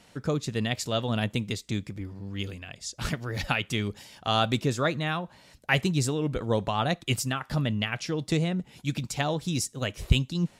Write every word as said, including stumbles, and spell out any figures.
coach at the next level, and I think this dude could be really nice. I, really, I do, uh, because right now, I think he's a little bit robotic. It's not coming natural to him. You can tell he's like thinking